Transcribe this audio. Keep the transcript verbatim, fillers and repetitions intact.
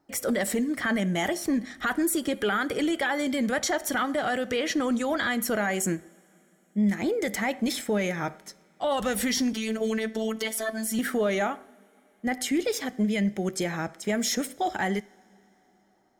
Und erfinden keine Märchen. Hatten Sie geplant, illegal in den Wirtschaftsraum der Europäischen Union einzureisen? Nein, das habe ich nicht vorgehabt. Aber fischen gehen ohne Boot, das hatten Sie vor, ja? Natürlich hatten wir ein Boot gehabt. Wir haben Schiffbruch alle.